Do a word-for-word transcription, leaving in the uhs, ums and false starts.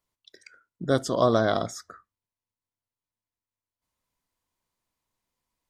That's all I ask.